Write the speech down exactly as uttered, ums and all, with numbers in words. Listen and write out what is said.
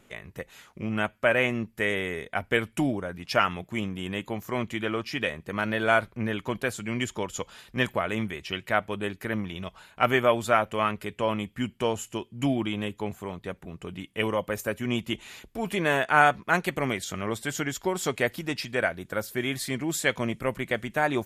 Un'apparente apertura, diciamo, quindi nei confronti dell'Occidente, ma nella, nel contesto di un discorso nel quale invece il capo del Cremlino aveva usato anche toni piuttosto duri nei confronti appunto di Europa e Stati Uniti. Putin ha anche promesso nello stesso discorso che a chi deciderà di trasferirsi in Russia con i propri capitali